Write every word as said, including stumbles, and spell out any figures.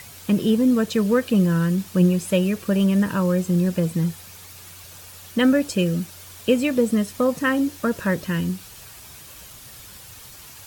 and even what you're working on when you say you're putting in the hours in your business. Number two, is your business full-time or part-time?